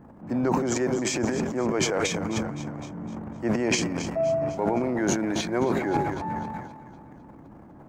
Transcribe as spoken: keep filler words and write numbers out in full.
bin dokuz yüz yetmiş yedi yılbaşı akşamı. Yedi yaşındayım. Babamın gözünün içine bakıyorum.